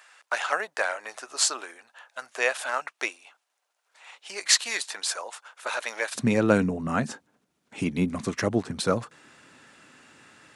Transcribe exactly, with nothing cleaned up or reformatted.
I hurried down into the saloon and there found B. He excused himself for having left me alone all night. He need not have troubled himself.